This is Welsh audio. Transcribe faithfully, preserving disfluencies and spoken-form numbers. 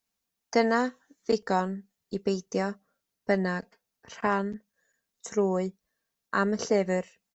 Dyna ddigon i beidio bynnag rhan trwy am y llyfr.